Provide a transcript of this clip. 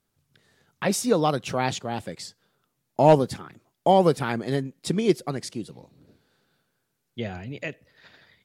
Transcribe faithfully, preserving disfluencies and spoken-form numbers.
I see a lot of trash graphics all the time, all the time. And then to me, it's unexcusable. Yeah. And it,